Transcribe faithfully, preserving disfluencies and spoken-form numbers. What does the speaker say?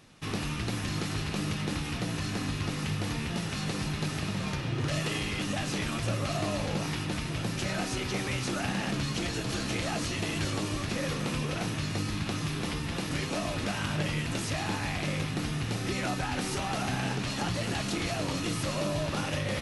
広がる空果てなき青に染まれ